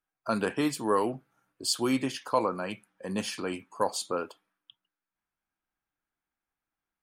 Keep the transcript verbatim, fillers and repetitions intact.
Under his rule, the Swedish colony initially prospered.